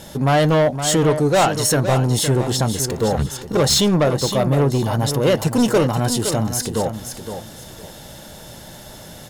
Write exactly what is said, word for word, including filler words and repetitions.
前の収録が実際の番組に収録したんですけど、例えばシンバルとかメロディーの話とか、いやテクニカルな話をしたんですけど、